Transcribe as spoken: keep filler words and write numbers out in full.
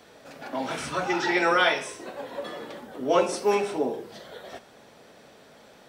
Oh, my fucking chicken and rice. One spoonful.